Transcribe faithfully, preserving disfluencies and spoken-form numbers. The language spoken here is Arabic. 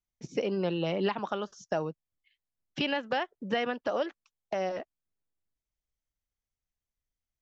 بس ان ال- اللحمه خلاص استوت. في ناس بقى زي ما انت قلت، آه،